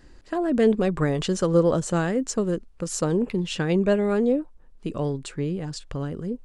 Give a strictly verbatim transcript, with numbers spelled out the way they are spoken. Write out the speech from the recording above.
Shall I bend my branches a little aside so that the sun can shine better on you?" the old tree asked politely.